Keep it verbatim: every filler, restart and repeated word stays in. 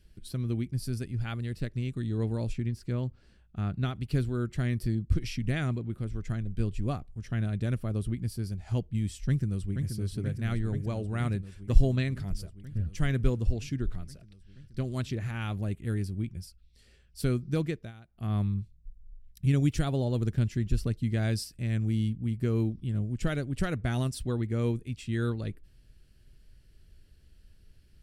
some of the weaknesses that you have in your technique or your overall shooting skill. Uh, not because we're trying to push you down, but because we're trying to build you up. We're trying to identify those weaknesses and help you strengthen those weaknesses those, so that now you're well-rounded. The whole man concept. Yeah. Trying to build the whole shooter concept. Don't want you to have like areas of weakness. So they'll get that. Um, you know, we travel all over the country just like you guys, and we we go. You know, we try to we try to balance where we go each year. Like